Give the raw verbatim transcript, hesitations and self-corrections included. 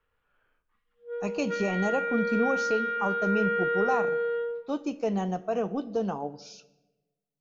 Aquest gènere continua sent altament popular, tot i que n'han aparegut de nous.